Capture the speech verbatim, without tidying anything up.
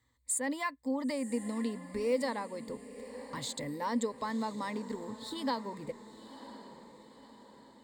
ಸರಿಯಾಗಿ ಕೂರ್ದೇ ಇದ್ದಿದ್ ನೋಡಿ ಬೇಜಾರಾಗೋಯ್ತು. ಅಷ್ಟೆಲ್ಲ ಜೋಪಾನ್ವಾಗ್ ಮಾಡಿದ್ರೂ ಹೀಗಾಗೋಗಿದೆ.